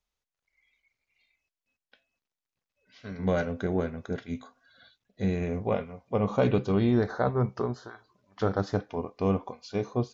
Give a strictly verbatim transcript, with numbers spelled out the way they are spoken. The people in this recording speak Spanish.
Bueno, qué bueno, qué rico. Eh, bueno, bueno, Jairo, te voy dejando entonces. Muchas gracias por todos los consejos